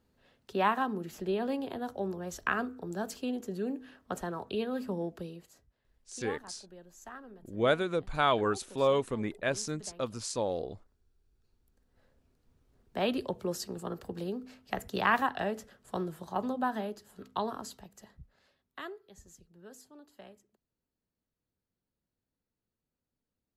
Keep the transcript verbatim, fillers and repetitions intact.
Chiara moedigt leerlingen in haar onderwijs aan om datgene te doen wat hen al eerder geholpen heeft. six. Whether the powers flow from the essence of the soul. Bij die oplossing van het probleem gaat Chiara uit van de veranderbaarheid van alle aspecten. En is ze zich bewust van het feit